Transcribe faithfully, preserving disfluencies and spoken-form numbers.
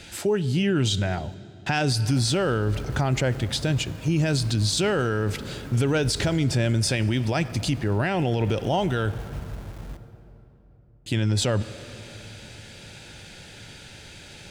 for years now, has deserved a contract extension. He has deserved the Reds coming to him and saying, we'd like to keep you around a little bit longer. In this arb